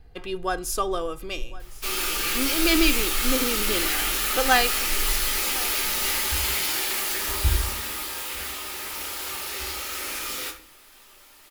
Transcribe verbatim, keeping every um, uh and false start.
might be one solo of me. Maybe, maybe, you know. But, like,